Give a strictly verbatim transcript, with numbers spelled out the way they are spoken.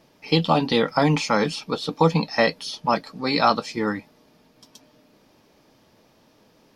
Headlined their own shows with supporting acts like We Are the Fury.